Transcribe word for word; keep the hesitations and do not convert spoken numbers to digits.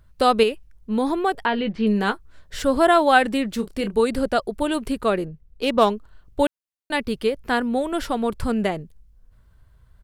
তবে, মুহম্মদ আলী জিন্নাহ সোহরাওয়ার্দীর যুক্তির বৈধতা উপলব্ধি করেন এবং পরিকল্পনাটিকে তাঁর মৌন সমর্থন দেন।